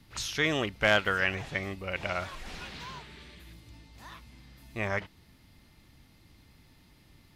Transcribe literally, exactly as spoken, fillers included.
extremely bad or anything, but uh, yeah.